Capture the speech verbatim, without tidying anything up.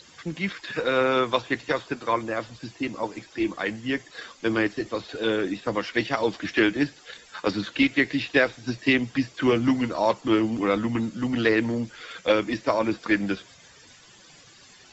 Gift, äh, was wirklich aufs zentrale Nervensystem auch extrem einwirkt, wenn man jetzt etwas, äh, ich sag mal, schwächer aufgestellt ist. Also es geht wirklich Nervensystem bis zur Lungenatmung oder Lungen, Lungenlähmung, äh, ist da alles drin. Das